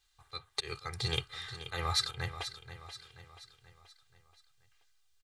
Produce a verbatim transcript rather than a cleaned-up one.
っていう感じになりますかね。